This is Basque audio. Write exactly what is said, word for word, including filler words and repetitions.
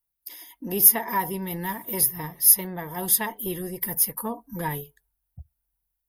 Giza adimena ez da zenbait gauza irudikatzeko gai.